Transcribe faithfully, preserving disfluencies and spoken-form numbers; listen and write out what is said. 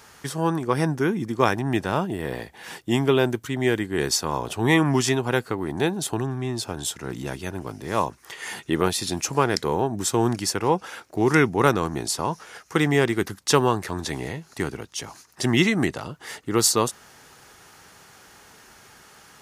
손 이거 핸드 이거 아닙니다. 예, 잉글랜드 프리미어리그에서 종횡무진 활약하고 있는 손흥민 선수를 이야기하는 건데요. 이번 시즌 초반에도 무서운 기세로 골을 몰아넣으면서 프리미어리그 득점왕 경쟁에 뛰어들었죠. 지금 일 위입니다. 이로써